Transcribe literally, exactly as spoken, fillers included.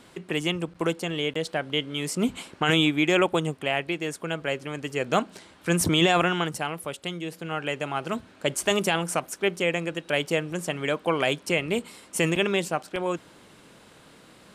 Present ఇప్పుడు వచ్చిన latest update న్యూస్ని మనం ఈ వీడియోలో కొంచెం క్లారిటీ తెలుసుకునే ప్రయత్నం అయితే చేద్దాం. ఫ్రెండ్స్, మీలో ఎవరైనా మన ఛానల్ ఫస్ట్ టైం చూస్తున్నట్లయితే మాత్రం ఖచ్చితంగా ఛానల్కి సబ్స్క్రైబ్ చేయడానికి అయితే ట్రై చేయండి ఫ్రెండ్స్. అండ్ వీడియోకి కూడా లైక్ చేయండి. సో ఎందుకంటే మీరు సబ్స్క్రైబ్ అవుతుంది